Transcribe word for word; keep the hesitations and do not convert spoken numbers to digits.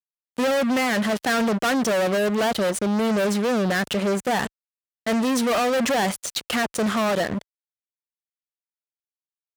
The old man had found a bundle of old letters in Nina's room after his death, and these were all addressed to Captain Hawdon.